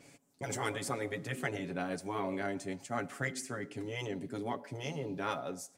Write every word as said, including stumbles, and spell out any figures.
I'm going to try and do something a bit different here today as well. I'm going to try and preach through communion, because what communion does